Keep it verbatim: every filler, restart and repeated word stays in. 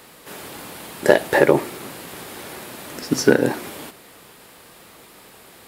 that pedal. This is a